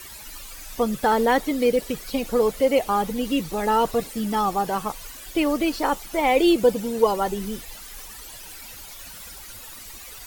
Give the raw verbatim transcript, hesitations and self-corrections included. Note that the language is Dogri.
पंगताला च मेरे पिच्छें खड़ोते दे आदमी गी बड़ा परसीना आवा दा हा ते ओह्दे शा भैड़ी बदबू आवा दी ही।